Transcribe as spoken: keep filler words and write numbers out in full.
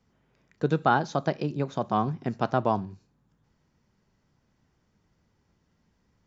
Ketupat Salted Egg Yolk Sotong and Prata Bomb